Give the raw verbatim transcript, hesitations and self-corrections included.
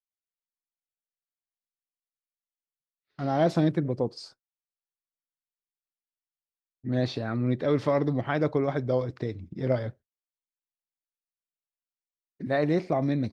انا عليا صينيه البطاطس. ماشي يا عم، نتقابل في ارض محايده، كل واحد دوق التاني، ايه رايك؟ لا، اللي يطلع منك.